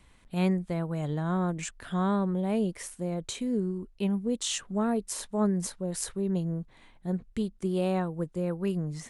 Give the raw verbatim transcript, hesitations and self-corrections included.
And there were large calm lakes there too, in which white swans were swimming and beat the air with their wings.